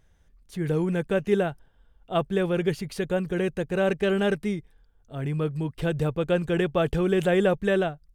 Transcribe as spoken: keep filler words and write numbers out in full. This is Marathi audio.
चिडवू नका तिला. आपल्या वर्गशिक्षकांकडे तक्रार करणार ती आणि मग मुख्याध्यापकांकडे पाठवले जाईल आपल्याला.